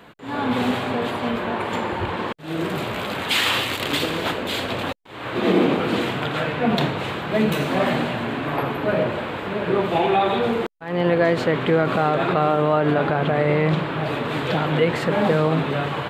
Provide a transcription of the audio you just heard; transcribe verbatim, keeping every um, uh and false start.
Finally guys Activa का car wall लगा रहा है, तो आप देख सकते हो।